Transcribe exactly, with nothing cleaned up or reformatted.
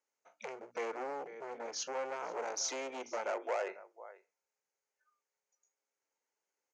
en Perú, Venezuela, Brasil y Paraguay.